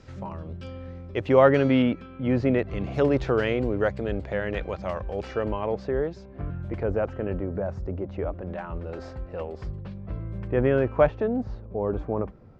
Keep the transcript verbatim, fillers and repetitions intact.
farm. If you are going to be using it in hilly terrain, we recommend pairing it with our Ultra model series, because that's going to do best to get you up and down those hills. If you have any other questions or just want to